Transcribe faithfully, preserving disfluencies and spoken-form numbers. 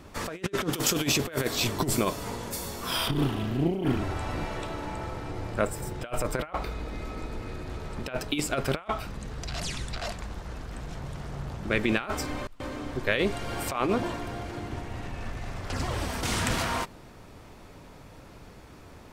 Tak jedziemy do przodu i się pojawia jakieś gówno. That's, that's a trap. That is a trap. Maybe not. Okay, fun.